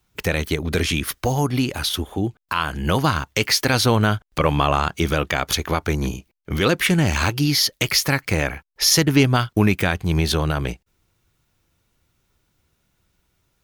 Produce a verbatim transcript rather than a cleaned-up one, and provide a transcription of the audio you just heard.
které tě udrží v pohodlí a suchu, a nová extra zóna pro malá i velká překvapení. Vylepšené Huggies Extra Care se dvěma unikátními zónami.